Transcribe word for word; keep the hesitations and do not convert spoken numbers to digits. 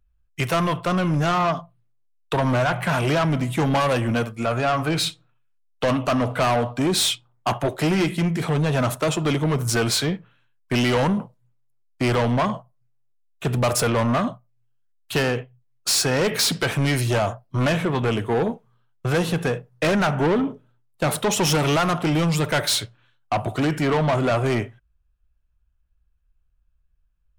ήταν ότι ήταν μια τρομερά καλή αμυντική ομάδα United. Δηλαδή, αν δεις τον, τα νοκάουτ της, αποκλείει εκείνη τη χρονιά για να φτάσει στο τελικό με την Chelsea, τη Λιόν, τη Ρώμα και την Μπαρτσελώνα, και σε έξι παιχνίδια μέχρι τον τελικό δέχεται ένα γκολ, και αυτό στο Ζερλάν από τη Λιόν στους δεκαέξι. Αποκλείει τη Ρώμα δηλαδή